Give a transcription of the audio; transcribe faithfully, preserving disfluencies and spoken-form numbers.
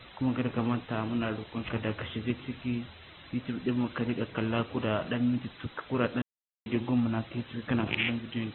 kuma kada ka manta muna roƙonka da ka shiga ciki YouTube din mu ka riƙa kalla ko da ɗan minti ko da ɗan goma na kai kana kallon bidiyon